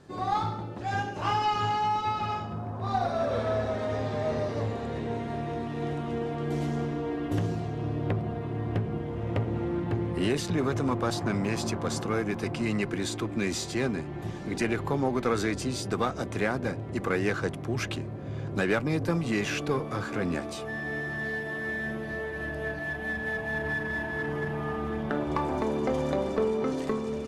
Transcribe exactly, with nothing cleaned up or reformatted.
Если в этом опасном месте построили такие неприступные стены, где легко могут разойтись два отряда и проехать пушки, наверное, там есть что охранять.